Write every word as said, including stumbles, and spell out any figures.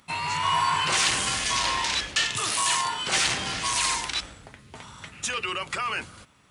Chill, dude, I'm coming.